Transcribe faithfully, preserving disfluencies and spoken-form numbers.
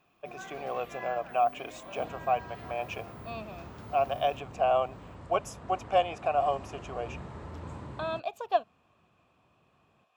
Marcus Junior lives in an obnoxious, gentrified McMansion mm-hmm. on the edge of town. What's what's Penny's kind of home situation? Um, it's like a